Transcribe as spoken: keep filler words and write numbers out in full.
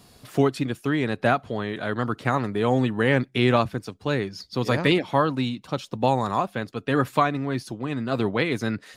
fourteen to three, and at that point, I remember counting, they only ran eight offensive plays. So it's yeah. like they hardly touched the ball on offense, but they were finding ways to win in other ways. And